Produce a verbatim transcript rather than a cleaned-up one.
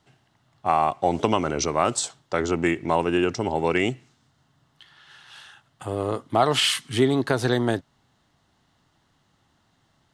a on to má manažovať, takže by mal vedieť, o čom hovorí. Uh, Maroš Žilinka zrejme